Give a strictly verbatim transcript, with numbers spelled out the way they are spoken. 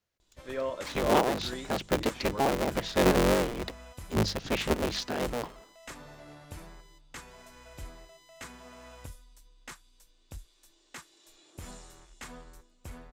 Feel a strong degree as predicted by Everson and Reid, insufficiently stable.